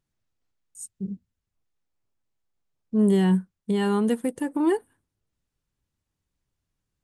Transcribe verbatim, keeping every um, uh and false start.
Sí. Ya. ¿Y a dónde fuiste a comer?